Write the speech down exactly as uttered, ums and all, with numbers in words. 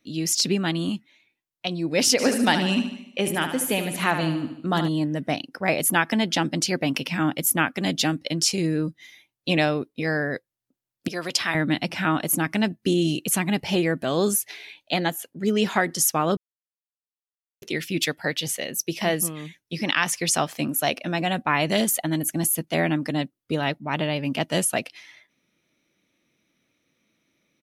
used to be money and you wish it was money is not the same as having money in the bank, right? It's not going to jump into your bank account. It's not going to jump into, you know, your your retirement account. It's not going to be, it's not going to pay your bills. And that's really hard to swallow with your future purchases, because mm-hmm. you can ask yourself things like, am I going to buy this? And then it's going to sit there and I'm going to be like, why did I even get this? Like,